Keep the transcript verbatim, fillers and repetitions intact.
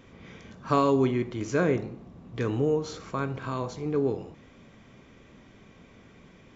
How would you design the most fun house in the world?